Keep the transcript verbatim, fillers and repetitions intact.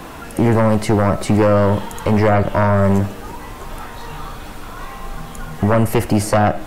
you're going to want to go and drag on one fifty sat